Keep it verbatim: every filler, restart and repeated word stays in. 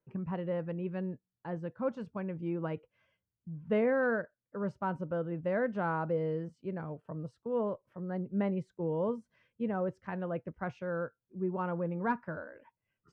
competitive. And even as a coach's point of view, like their responsibility, their job is, you know, from the school, from many schools, you know, it's kind of like the pressure, we want a winning record.